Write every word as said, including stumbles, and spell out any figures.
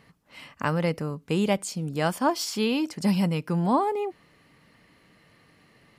아무래도 매일 아침 여섯 시 조정현의 굿모닝